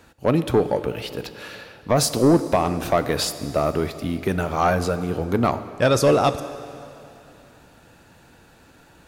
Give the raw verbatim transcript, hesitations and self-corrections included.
Ronny Thorau berichtet. Was droht Bahnfahrgästen da durch die Generalsanierung genau? Ja, das soll ab